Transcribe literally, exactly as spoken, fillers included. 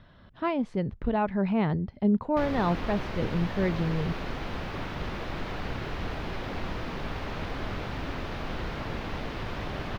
Hyacinth put out her hand, and Coronel pressed it encouragingly.